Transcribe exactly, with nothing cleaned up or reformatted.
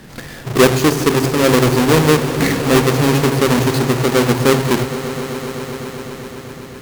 Jak wszyscy doskonale rozumiemy, najważniejszym celem życia duchowego cerkwi